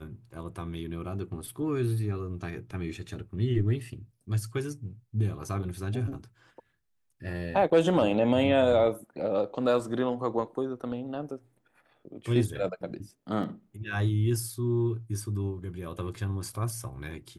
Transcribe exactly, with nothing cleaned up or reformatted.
ela tá meio neurada com as coisas e ela não tá, tá meio chateada comigo, enfim. Mas coisas dela, sabe? Eu não fiz nada de Uhum. errado. É, É, coisa de mãe, né? Mãe, as- a- quando elas grilam com alguma coisa também, nada pois difícil tirar é. da cabeça. Hum. E aí isso, isso do Gabriel tava criando uma situação, né?